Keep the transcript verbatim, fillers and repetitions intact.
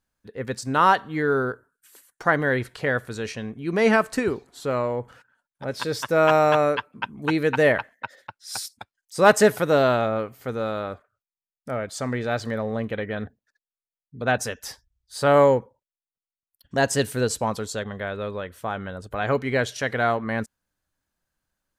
If it's not your primary care physician, you may have two. So let's just uh, leave it there. So that's it for the for the. Oh, somebody's asking me to link it again, but that's it. So that's it for the sponsored segment, guys. That was like five minutes, but I hope you guys check it out, man.